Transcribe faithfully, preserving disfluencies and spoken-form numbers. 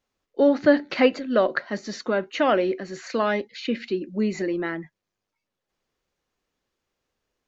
Author Kate Lock has described Charlie as a sly, shifty, weaselly man.